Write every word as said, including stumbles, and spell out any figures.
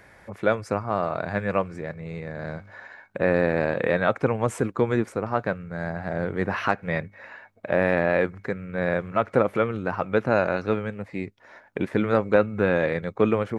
افلام بصراحه هاني رمزي يعني آه، آه، يعني اكتر ممثل كوميدي بصراحه كان آه، بيضحكني يعني. آه، يمكن آه، من اكتر الافلام اللي حبيتها غبي منه فيه. الفيلم ده بجد آه، يعني كل ما اشوف